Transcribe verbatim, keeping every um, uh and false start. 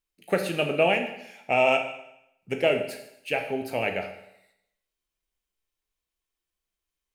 Question number nine, uh, the goat, Jack or Tiger?